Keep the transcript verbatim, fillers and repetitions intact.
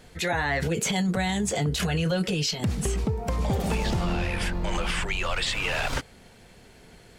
Drive with ten brands and twenty locations. Always live on the free Odyssey app.